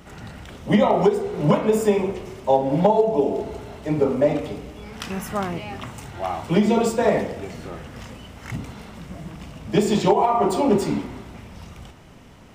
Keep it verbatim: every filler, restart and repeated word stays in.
We are witnessing a mogul in the making. That's right. Wow. Please understand. Yes, sir. This is your opportunity